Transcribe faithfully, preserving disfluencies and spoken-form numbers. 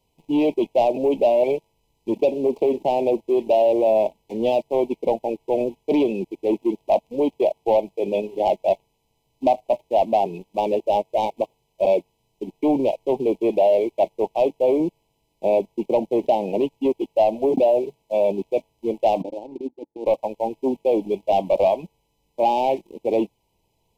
ជាកិច្ចការមួយដែលនិស្សិតមើលឃើញថានៅពេលដែលអាជ្ញាធរទីក្រុងហុងកុងព្រៀងសេចក្តីព្រៀងច្បាប់មួយពាក់ព័ន្ធទៅនឹងគេហៅថាច្បាប់ស្ថាប័នបានដោយសារការដោះបញ្ជូនអ្នកទោសនៅពេលដែលកាត់ទោសហើយទៅទីក្រុងប៉េកាំងនេះជាកិច្ចការមួយដែលនិស្សិតមានការបារម្ភឬក៏ពលរដ្ឋហុងកុងទូទៅមានការបារម្ភខ្លាចសេរី